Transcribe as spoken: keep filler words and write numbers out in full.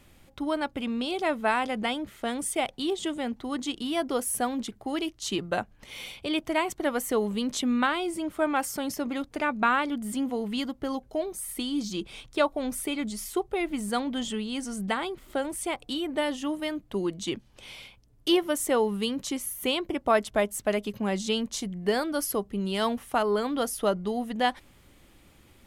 Atua na primeira vara da infância e juventude e adoção de Curitiba. Ele traz para você, ouvinte, mais informações sobre o trabalho desenvolvido pelo CONCIJ, que é o Conselho de Supervisão dos Juízos da Infância e da Juventude. E você, ouvinte, sempre pode participar aqui com a gente, dando a sua opinião, falando a sua dúvida.